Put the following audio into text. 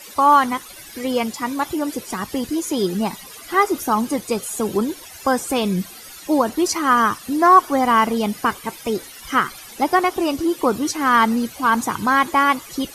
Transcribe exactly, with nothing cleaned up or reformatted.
ก็นักเรียนชั้นมัธยมศึกษาปีที่สี่เนี่ย ห้าสิบสองจุดเจ็ดศูนย์เปอร์เซ็นต์ กวดวิชานอกเวลาเรียนปกติค่ะและก็นักเรียนที่กวดวิชามีความสามารถด้านคิด